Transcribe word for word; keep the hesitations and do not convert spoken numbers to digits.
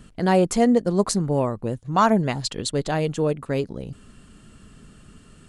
and I attended the Luxembourg with modern masters, which I enjoyed greatly.